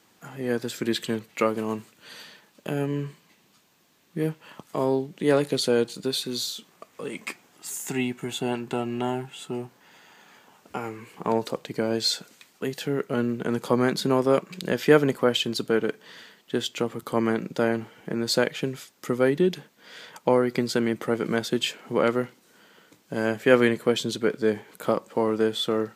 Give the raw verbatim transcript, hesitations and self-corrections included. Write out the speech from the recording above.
Oh, yeah, this video's kind of dragging on. Um, yeah, I'll, yeah, like I said, this is like three percent done now, so um, I'll talk to you guys later and in the comments and all that. If you have any questions about it, just drop a comment down in the section provided, or you can send me a private message or whatever. Uh, if you have any questions about the cup or this or